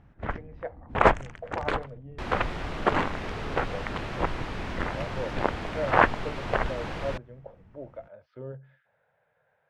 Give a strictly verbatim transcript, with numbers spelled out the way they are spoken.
惊吓或是夸张的音乐，然后这样都能达到它的这种恐怖感，所以